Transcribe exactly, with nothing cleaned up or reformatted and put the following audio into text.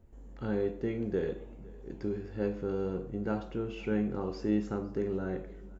I think that to have a industrial strength I would say something like